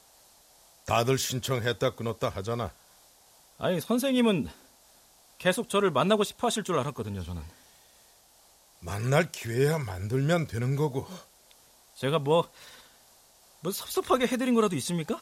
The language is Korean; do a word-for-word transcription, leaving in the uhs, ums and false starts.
다들 신청했다 끊었다 하잖아. 아니, 선생님은 계속 저를 만나고 싶어 하실 줄 알았거든요, 저는. 만날 기회야 만들면 되는 거고. 제가 뭐, 뭐 섭섭하게 해드린 거라도 있습니까?